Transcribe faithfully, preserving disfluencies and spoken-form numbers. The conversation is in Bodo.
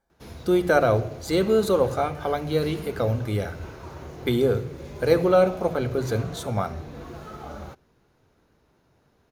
टुइटाराव जेबो जर'खा फालांगियारि एकाउन्ट गैया। बेयो रेगुलार प्रफाइलफोरजों समान।